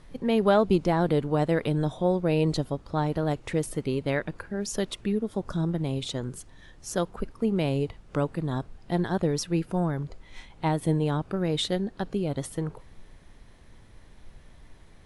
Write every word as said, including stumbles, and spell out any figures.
It may well be doubted whether in the whole range of applied electricity there occur such beautiful combinations, so quickly made, broken up, and others reformed, as in the operation of the Edison